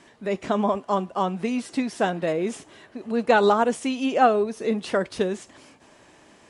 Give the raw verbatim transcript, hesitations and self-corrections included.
They come on, on, on these two Sundays. We've got a lot of C E Os in churches.